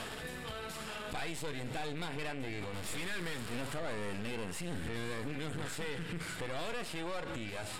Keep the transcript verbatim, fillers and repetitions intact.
País oriental más grande que conocí. Finalmente. ¿No estaba el negro encima? Eh, no, no sé, pero ahora llegó Artigas.